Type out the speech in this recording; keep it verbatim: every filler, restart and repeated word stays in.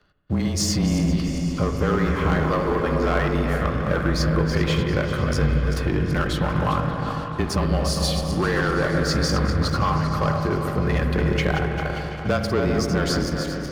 We see a very high level of anxiety from every single patient that comes in to Nurse one one. It's almost rare that we see someone who's calm and collective when they enter the chat. That's where these nurses